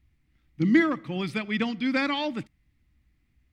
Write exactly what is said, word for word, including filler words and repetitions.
The miracle is that we don't do that all the time.